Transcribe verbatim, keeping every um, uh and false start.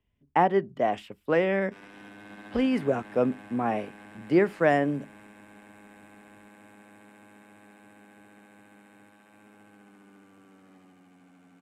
added dash of flair. Please welcome my dear friend,